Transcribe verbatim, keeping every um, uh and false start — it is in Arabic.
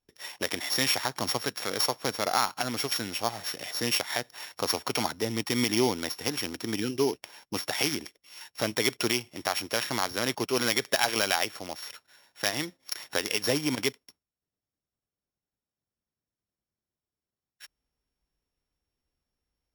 لكن حسين الشحات كان صفقة ف صفقة فرقعة، أنا ما اشوفش إن صح حسين الشحات كان صفقته معدية الميتين مليون ما يستاهلش الميتين مليون دول، مستحيل، فأنت جِبته ليه؟ أنت عشان ترخّم على الزمالك وتقول أنا جِبت أغلى لعيب في مصر، فاهم؟ فد زي ما جِبت